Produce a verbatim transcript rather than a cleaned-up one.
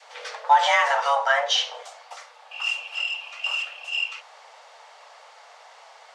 Watch out, a whole bunch.